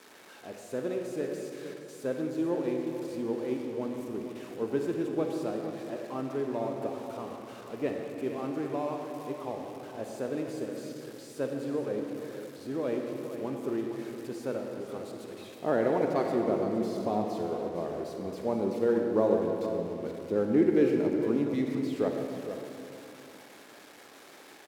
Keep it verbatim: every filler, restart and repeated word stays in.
at seven eight six, seven zero eight, zero eight one three or visit his website at andre law dot com. Again, give Andre Law a call at seven eight six, seven zero eight, zero eight one three to set up your consultation. All right, I want to talk to you about a new sponsor of ours, and it's one that's very relevant to the movement. They're a new division of Greenview Construction.